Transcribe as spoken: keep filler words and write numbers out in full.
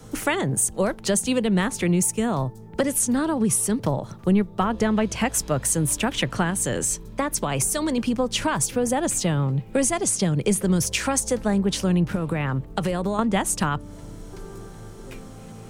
friends, or just even to master a new skill. But it's not always simple when you're bogged down by textbooks and structured classes. That's why so many people trust Rosetta Stone. Rosetta Stone is the most trusted language learning program, available on desktop,